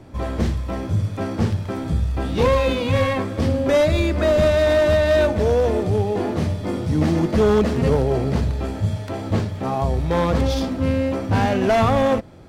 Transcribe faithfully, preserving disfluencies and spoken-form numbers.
Yeah, yeah, baby, whoa, you don't know how much I love